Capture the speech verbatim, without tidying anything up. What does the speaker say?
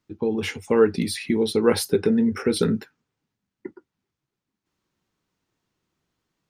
The Polish authorities, he was arrested and imprisoned.